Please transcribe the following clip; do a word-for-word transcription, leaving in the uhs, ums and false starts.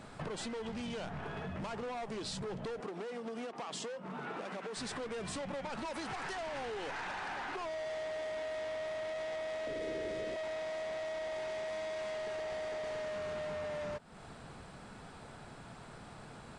Aproxima o Lulinha. Magno Alves cortou para o meio. Lulinha passou e acabou se escondendo. Sobrou o Magno Alves. Bateu! Gol!